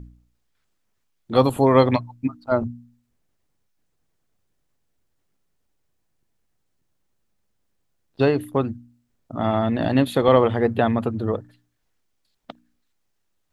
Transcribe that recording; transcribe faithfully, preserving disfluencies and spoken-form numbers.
جاد اوف وور راجناروك مثلا. زي الفل. آه ن- نفسي اجرب الحاجات دي عامه دلوقتي.